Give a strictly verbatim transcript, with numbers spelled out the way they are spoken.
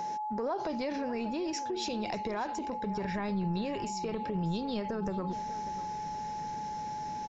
Была поддержана идея исключения операций по поддержанию мира из сферы применения этого договора.